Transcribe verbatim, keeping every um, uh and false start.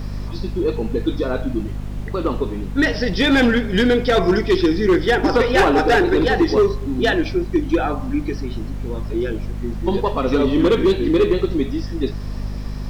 Puisque tout est complet, que Dieu a tout donné. Pourquoi il doit encore venir? Mais c'est Dieu même lui-même qui a voulu que Jésus revienne. Parce qu'il y a, attends, il y a des choses, il y a des choses que Dieu a voulu que c'est Jésus qui va faire. Il y a des choses que Dieu. Comme quoi, par exemple, j'aimerais bien, bien que tu me dises